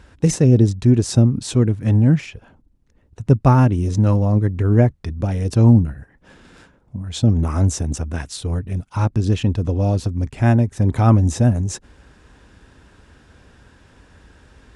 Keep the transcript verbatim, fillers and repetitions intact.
They say it is due to some sort of inertia, that the body is no longer directed by its owner, or some nonsense of that sort in opposition to the laws of mechanics and common sense.